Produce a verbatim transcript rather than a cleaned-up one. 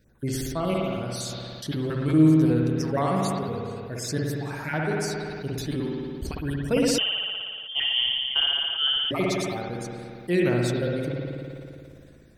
He's telling us to remove the, the dross, the, our sinful habits, and to replace righteous habits in us so that we can